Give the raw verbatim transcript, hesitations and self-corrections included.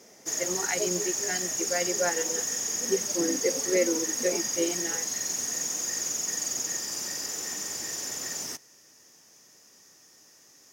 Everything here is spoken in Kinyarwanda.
zemo ari mbi kandi bari baranayifunze kubera uburyo iteye nabi.